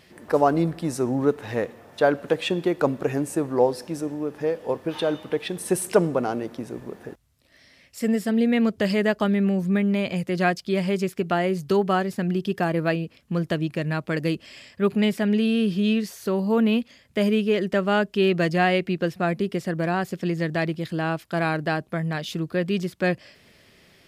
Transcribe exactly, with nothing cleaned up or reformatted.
कवानीन की ज़रूरत है, चाइल्ड प्रोटेक्शन के कम्प्रहेंसिव लॉज की ज़रूरत है और फिर चाइल्ड प्रोटेक्शन सिस्टम बनाने की ज़रूरत है। सिंध असम्बली में मुत्तहिदा कौमी मूवमेंट ने एहतजाज किया है, जिसके बायस दो बार असम्बली की कार्रवाई मुलतवी करना पड़ गई। रुकन असम्बली हीर सोहो ने तहरीक अल्तवा के बजाय पीपल्स पार्टी के सरबराह आसिफ अली जरदारी के खिलाफ करारदाद पढ़ना शुरू कर दी, जिस पर